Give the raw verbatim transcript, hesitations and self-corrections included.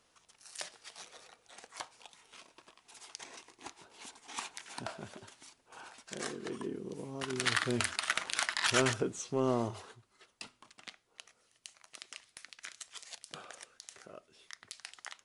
Hey, they do a little audio thing. Oh, it's small.